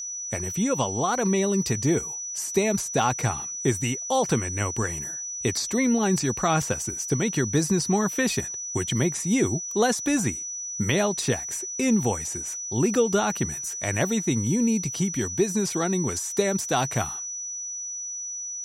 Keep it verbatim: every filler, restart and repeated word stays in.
And if you have a lot of mailing to do, Stamps dot com is the ultimate no-brainer. It streamlines your processes to make your business more efficient, which makes you less busy. Mail checks, invoices, legal documents, and everything you need to keep your business running with Stamps dot com.